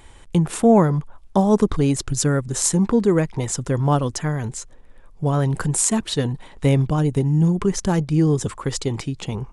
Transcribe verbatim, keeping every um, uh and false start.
In form, all the plays preserve the simple directness of their model Terence, while in conception they embody the noblest ideals of Christian teaching.